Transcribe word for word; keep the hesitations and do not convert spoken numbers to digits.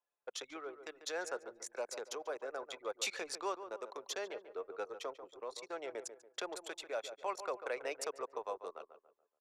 Znaczy Eurointelligence, administracja Joe Bidena udzieliła cichej zgody na dokończenie budowy gazociągu z Rosji do Niemiec, czemu sprzeciwiała się Polska, Ukraina i co blokował Donald Trump.